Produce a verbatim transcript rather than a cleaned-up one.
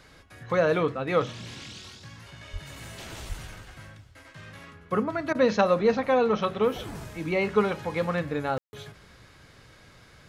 Fuera de luz, adiós. Por un momento he pensado, voy a sacar a los otros y voy a ir con los Pokémon entrenados.